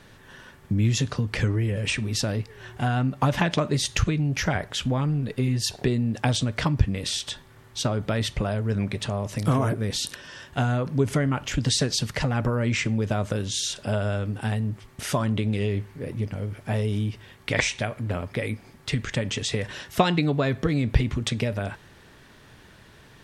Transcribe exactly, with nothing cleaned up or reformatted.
musical career, shall we say, um, I've had like these twin tracks. One is been as an accompanist, so bass player, rhythm guitar, things oh, like right. this, uh, with very much with a sense of collaboration with others um, and finding a, you know, a gestalt. No, I'm getting too pretentious here. Finding a way of bringing people together.